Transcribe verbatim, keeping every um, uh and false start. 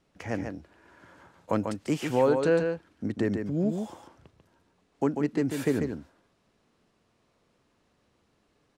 kennen. Und, und ich, ich wollte mit dem, dem Buch und mit dem, dem Film, Film